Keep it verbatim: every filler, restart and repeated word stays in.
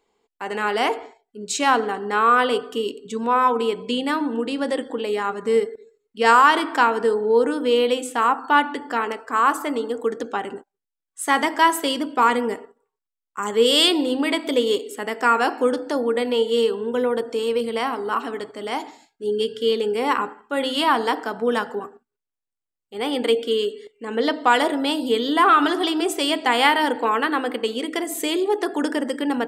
அதனால் இன்ஷா அல்லாஹ் நாளைக்கு ஜுமாவுடைய தினம் முடிவதற்குள்ளேயாவது யாருக்காவது ஒரு வேளை சாப்பாட்டுக்கான காசை நீங்கள் கொடுத்து பாருங்கள், சதக்கா செய்து பாருங்கள். அதே நிமிடத்திலேயே சதக்காவை கொடுத்த உடனேயே உங்களோட தேவைகளை அல்லாஹ்விடத்தில் நீங்கள் கேளுங்க, அப்படியே அல்லாஹ் கபூலாக்குவான். ஏன்னா இன்றைக்கு நம்மள பலருமே எல்லா அமல்களையுமே செய்ய தயாராக இருக்கும். ஆனால் நம்மக்கிட்ட இருக்கிற செல்வத்தை கொடுக்கறதுக்கு நம்ம